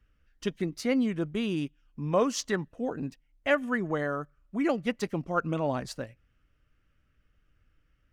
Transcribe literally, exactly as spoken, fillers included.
to continue to be most important everywhere. We don't get to compartmentalize things.